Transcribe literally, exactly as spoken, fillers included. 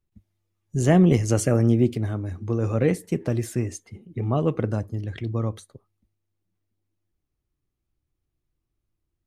Землі, заселені вікінгами, були гористі та лісисті і мало придатні для хліборобства.